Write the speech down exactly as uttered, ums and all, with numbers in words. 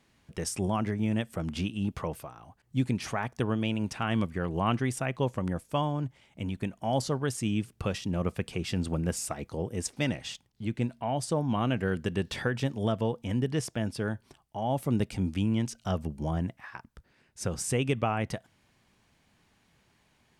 This laundry unit from G E Profile. You can track the remaining time of your laundry cycle from your phone, and you can also receive push notifications when the cycle is finished. You can also monitor the detergent level in the dispenser, all from the convenience of one app. So say goodbye to